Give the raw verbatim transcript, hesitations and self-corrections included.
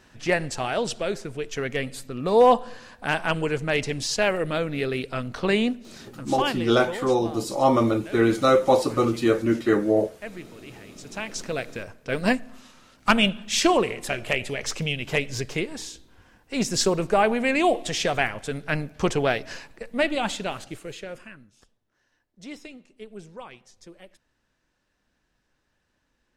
Gentiles, both of which are against the law, uh, and would have made him ceremonially unclean. And multilateral finally, disarmament, no, there is no possibility of nuclear war. Everybody hates a tax collector, don't they? I mean, surely it's okay to excommunicate Zacchaeus. He's the sort of guy we really ought to shove out and, and put away. Maybe I should ask you for a show of hands. Do you think it was right to excommunicate?